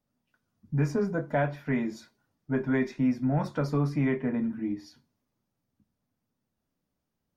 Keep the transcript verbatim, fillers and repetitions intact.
This is the catchphrase with which he is most associated in Greece.